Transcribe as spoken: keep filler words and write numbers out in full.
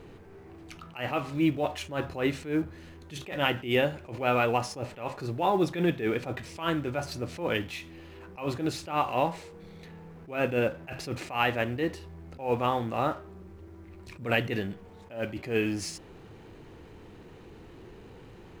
I have rewatched my playthrough, just to get an idea of where I last left off, because what I was going to do, if I could find the rest of the footage, I was going to start off where the episode five ended, or around that, but I didn't, uh, because